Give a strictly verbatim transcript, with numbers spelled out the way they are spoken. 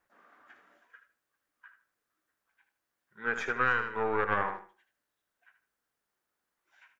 Начинаем новый раунд.